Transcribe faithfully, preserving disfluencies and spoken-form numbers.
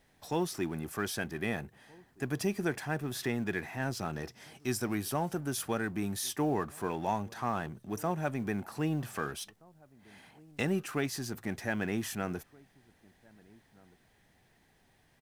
closely when you first sent it in, the particular type of stain that it has on it is the result of the sweater being stored for a long time without having been cleaned first. Any traces of contamination on the